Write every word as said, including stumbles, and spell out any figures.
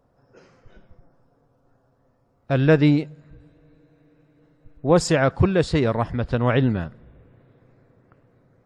الذي وسع كل شيء رحمة وعلما،